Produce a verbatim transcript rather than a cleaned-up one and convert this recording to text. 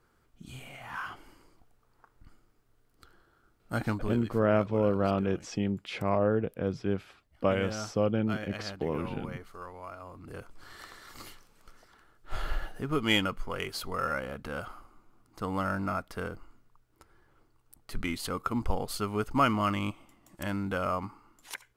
Yeah. I completely and gravel around it seemed charred as if by yeah, a sudden I, explosion. I had to go away for a while, and yeah, they put me in a place where I had to to learn not to to be so compulsive with my money, and um,